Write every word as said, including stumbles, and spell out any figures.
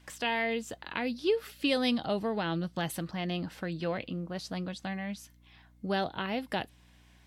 Stars, are you feeling overwhelmed with lesson planning for your English language learners? Well, I've got